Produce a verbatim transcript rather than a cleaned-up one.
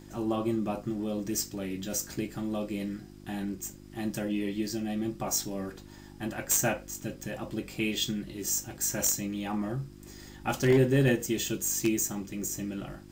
a login button will display. Just click on login and enter your username and password and accept that the application is accessing Yammer. After you did it, you should see something similar.